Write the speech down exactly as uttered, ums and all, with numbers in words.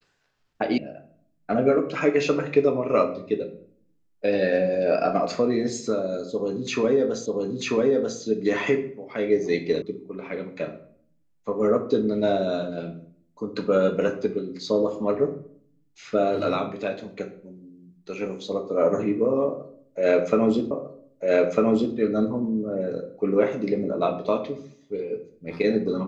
حقيقة أنا جربت حاجة شبه كده مرة قبل كده. آه، أنا أطفالي لسه صغيرين شوية، بس صغيرين شوية بس بيحبوا حاجة زي كده، تبقى كل حاجة مكانها. فجربت إن أنا كنت ب- برتب الصالة في مرة، مهم. فالألعاب بتاعتهم كانت منتشرة في صالة بطريقة رهيبة. آه، فأنا وزوجتي آه، فأنا وزوجتي قلنا لهم آه، كل واحد يلم الألعاب بتاعته في في مكان، ادينا لهم